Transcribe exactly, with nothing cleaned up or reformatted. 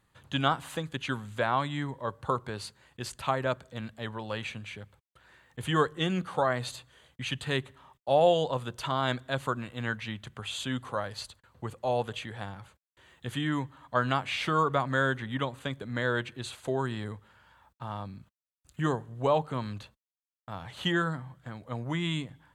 Do not think that your value or purpose is tied up in a relationship. If you are in Christ, you should take all of the time, effort, and energy to pursue Christ with all that you have. If you are not sure about marriage or you don't think that marriage is for you, um, you are welcomed uh, here, and, and we